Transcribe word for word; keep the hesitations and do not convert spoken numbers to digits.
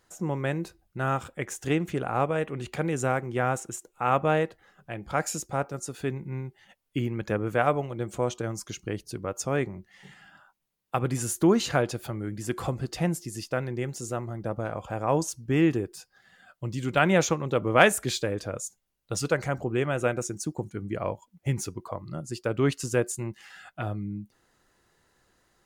Moment nach extrem viel Arbeit und ich kann dir sagen, ja, es ist Arbeit, einen Praxispartner zu finden, ihn mit der Bewerbung und dem Vorstellungsgespräch zu überzeugen. Aber dieses Durchhaltevermögen, diese Kompetenz, die sich dann in dem Zusammenhang dabei auch herausbildet und die du dann ja schon unter Beweis gestellt hast, das wird dann kein Problem mehr sein, das in Zukunft irgendwie auch hinzubekommen, ne? Sich da durchzusetzen, ähm,